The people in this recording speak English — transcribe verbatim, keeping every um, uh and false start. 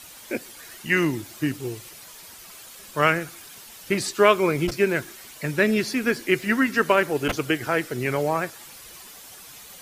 You people, right? He's struggling. He's getting there. And then you see this. If you read your Bible, there's a big hyphen. You know why?